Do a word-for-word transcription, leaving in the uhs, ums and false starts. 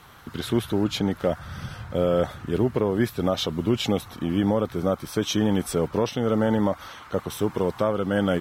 prisustvo učenika, jer upravo vi ste naša budućnost i vi morate znati sve činjenice o prošlim vremenima, kako se upravo ta vremena